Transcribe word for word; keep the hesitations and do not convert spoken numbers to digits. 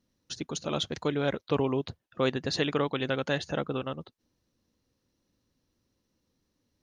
võrgustikust alas vaid kolju- ja toruluud, roided ja selgroog olid aga täiesti ära kõdunenud.